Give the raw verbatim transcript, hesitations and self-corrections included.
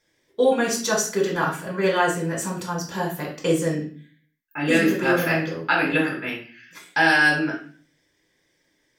almost just good enough, and realising that sometimes perfect isn't... I know it's perfect. I mean, look at me. Um,